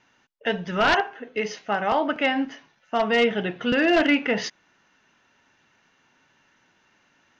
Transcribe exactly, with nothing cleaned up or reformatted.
It doarp is foaral bekend fanwege de kleurrike